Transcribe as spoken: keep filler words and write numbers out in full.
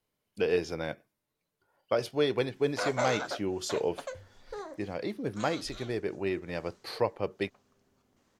It is, isn't it? Like, it's weird when, it, when it's your mates, you all sort of, you know, even with mates, it can be a bit weird when you have a proper big